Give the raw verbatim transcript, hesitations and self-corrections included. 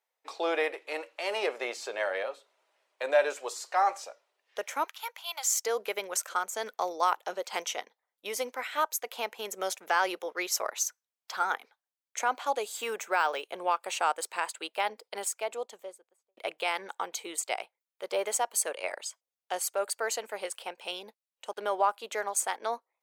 included in any of these scenarios, and that is Wisconsin. The Trump campaign is still giving Wisconsin a lot of attention, using perhaps the campaign's most valuable resource, time. Trump held a huge rally in Waukesha this past weekend and is scheduled to visit the state again on Tuesday, the day this episode airs. A spokesperson for his campaign told the Milwaukee Journal-Sentinel